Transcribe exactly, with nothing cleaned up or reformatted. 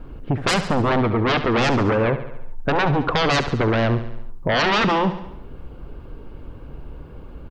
He fastened the end of the rope around the rail, and then he called out to the lamb, "All ready!"